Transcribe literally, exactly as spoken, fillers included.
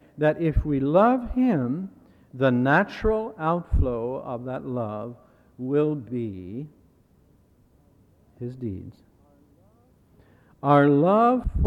that if we love Him, the natural outflow of that love will be His deeds. Our love